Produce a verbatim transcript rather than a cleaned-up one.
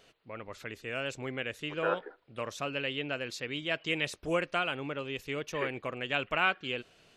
Bueno, pues felicidades, muy merecido. Dorsal de leyenda del Sevilla. Tienes puerta, la número dieciocho sí. en Cornellà al Prat, y el